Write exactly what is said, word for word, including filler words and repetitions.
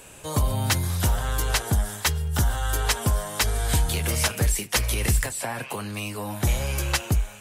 Oh, ah, ah, quiero saber si te quieres casar conmigo.